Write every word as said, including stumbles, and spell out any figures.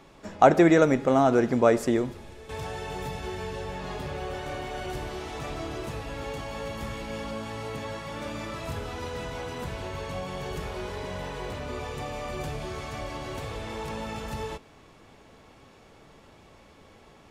அடுத்த வீடியோவில் மீட் பண்ணலாம். அது வரைக்கும் பாய், see you.